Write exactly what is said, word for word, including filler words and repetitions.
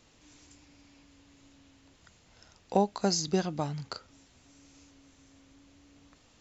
okko сбербанк